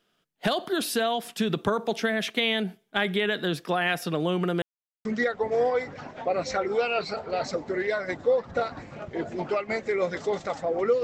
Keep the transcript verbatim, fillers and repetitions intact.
help yourself to the purple trash can. I get it. There's glass and aluminum. Un día como hoy, para saludar a las autoridades de Costa, eh, puntualmente los de Costa Fabuloso.